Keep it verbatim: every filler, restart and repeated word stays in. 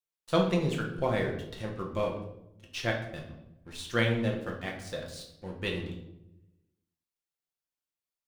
Something is required to temper both, to check them, restrain them from excess, morbidity.